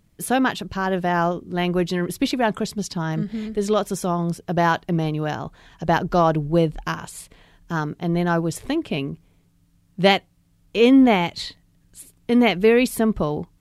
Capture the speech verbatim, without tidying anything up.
so much a part of our language, and especially around Christmas time, mm-hmm. there's lots of songs about Emmanuel, about God with us. Um, and then I was thinking that in that, in that very simple